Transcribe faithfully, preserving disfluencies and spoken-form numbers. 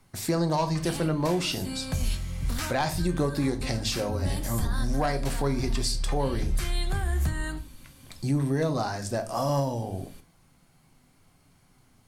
feeling all these different emotions. But after you go through your Kensho and, and right before you hit your Satori, you realize that, oh,